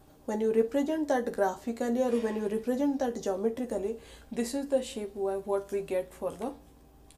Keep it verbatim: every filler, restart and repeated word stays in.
When you represent that graphically or when you represent that geometrically, this is the shape what we get for the